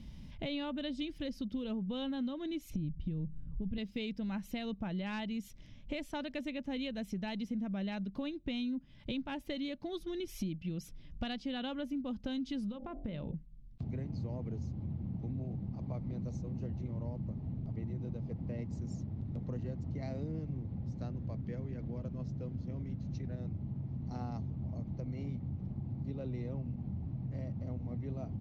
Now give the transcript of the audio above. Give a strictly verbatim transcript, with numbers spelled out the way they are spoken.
em obras de infraestrutura urbana no município. O prefeito Marcelo Palhares ressalta que a Secretaria da Cidade tem trabalhado com empenho em parceria com os municípios para tirar obras importantes do papel. Grandes obras como a pavimentação do Jardim Europa, a Avenida da FETEXAS, é um projeto que há anos está no papel e agora nós estamos realmente tirando. A, a, também Vila Leão é, é uma vila